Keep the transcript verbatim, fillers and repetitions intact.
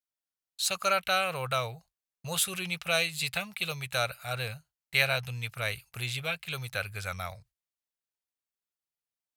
सकराता र'डआव मसूरीनिफ्राय जिथाम किल'मिटार आरो देहरादूननिफ्राय ब्रैजिबा किल'मिटार गोजानाव।